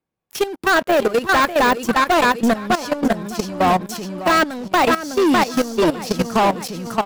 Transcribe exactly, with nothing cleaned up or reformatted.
请拍底落加加一百两箱两千五，加两百四箱两千块。